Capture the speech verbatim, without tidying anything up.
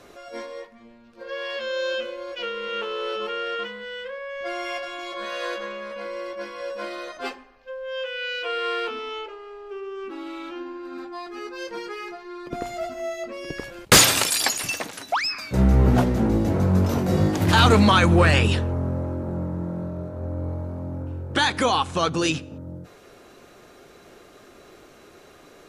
Out of my way! Back off, ugly!